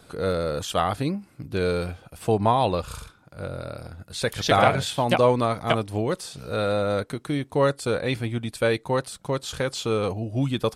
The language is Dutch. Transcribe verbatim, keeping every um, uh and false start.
uh, Swaving, de voormalig uh, secretaris, secretaris van ja. Donar aan ja. het woord. Uh, kun, kun je kort, uh, een van jullie twee, kort, kort schetsen hoe, hoe je dat